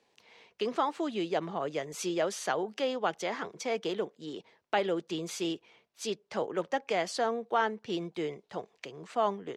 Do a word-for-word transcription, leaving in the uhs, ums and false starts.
警方呼籲任何人士有手機或者行車記錄儀、閉路電視截圖錄得嘅相關片段同警方聯